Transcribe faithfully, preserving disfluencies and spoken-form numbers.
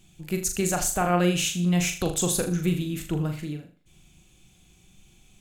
vždycky zastaralejší než to, co se už vyvíjí v tuhle chvíli.